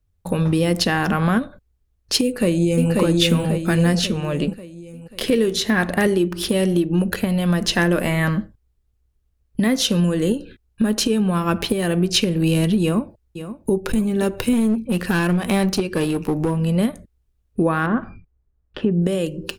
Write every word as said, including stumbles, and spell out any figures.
kom biacara man tye ka yengo kacung pa naci ki lucat alip ki alip mukene macalo en naci ma tye mwaka pyerabicel wiye aryo openyo lapiny i kare ma en tye ka yubo bongine war ki beg